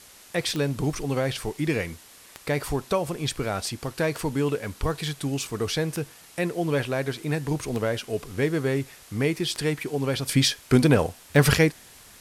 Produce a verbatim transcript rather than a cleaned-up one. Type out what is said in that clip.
Excellent beroepsonderwijs voor iedereen. Kijk voor tal van inspiratie, praktijkvoorbeelden en praktische tools voor docenten en onderwijsleiders in het beroepsonderwijs op w w w punt metis onderwijsadvies punt n l. En vergeet